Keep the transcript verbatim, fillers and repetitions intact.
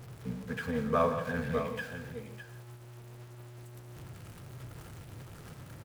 between love and hate.